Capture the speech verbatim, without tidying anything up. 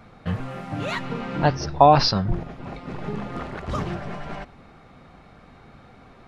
That's awesome.